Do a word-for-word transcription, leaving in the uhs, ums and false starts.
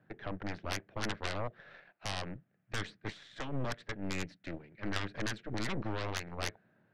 companies like Point of Rental, um, there's there's so much that needs doing, and there's and it's when you're growing like